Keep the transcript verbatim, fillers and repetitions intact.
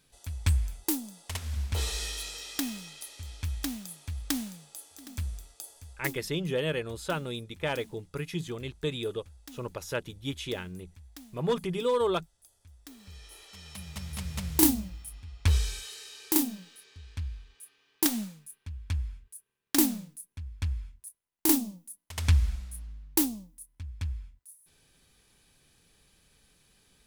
Anche se in genere non sanno indicare con precisione il periodo, sono passati dieci anni, ma molti di loro la